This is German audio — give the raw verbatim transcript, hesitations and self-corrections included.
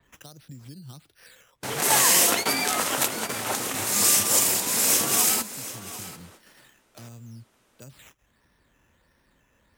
gerade für die sinnhaft. ähm, das